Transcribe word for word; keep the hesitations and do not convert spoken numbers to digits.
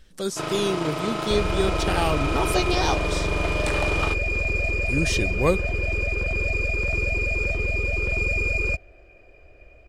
Esteem if you give your child nothing else. You should work